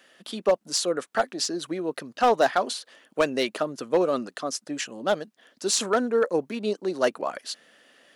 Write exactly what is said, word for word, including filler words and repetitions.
keep up this sort of practices, we will compel the House, when they come to vote on the constitutional amendment, to surrender obediently likewise.